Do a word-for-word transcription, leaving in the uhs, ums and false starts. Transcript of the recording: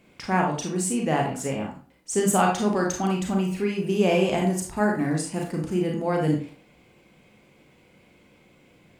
travel to receive that exam. Since October twenty twenty-three, V A and its partners have completed more than